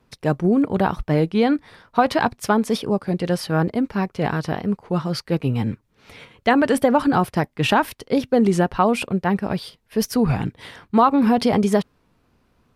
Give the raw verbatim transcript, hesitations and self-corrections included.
Gabun oder auch Belgien. Heute ab zwanzig Uhr könnt ihr das hören im Parktheater im Kurhaus Göggingen. Damit ist der Wochenauftakt geschafft. Ich bin Lisa Pausch und danke euch fürs Zuhören. Morgen hört ihr an dieser